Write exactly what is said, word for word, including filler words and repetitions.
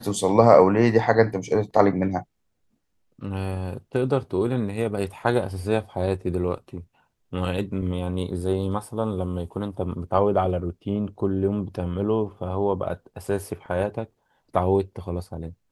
توصل لها، او ليه دي حاجة انت مش قادر تتعالج منها؟ آه، تقدر تقول إن هي بقت حاجة أساسية في حياتي دلوقتي. مواعيد يعني زي مثلا لما يكون أنت متعود على الروتين كل يوم بتعمله، فهو بقت أساسي في حياتك، اتعودت خلاص عليه.